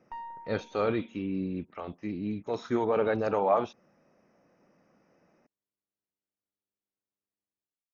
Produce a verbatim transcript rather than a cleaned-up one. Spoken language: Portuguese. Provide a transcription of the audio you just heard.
é histórico e pronto. E, e conseguiu agora ganhar ao Aves.